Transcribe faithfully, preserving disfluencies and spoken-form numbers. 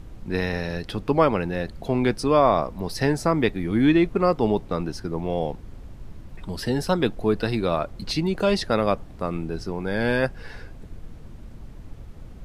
で、ちょっと前までね、今月はもうせんさんびゃく余裕でいくなと思ったんですけども、もうせんさんびゃく超えた日がいち、にかいしかなかったんですよね。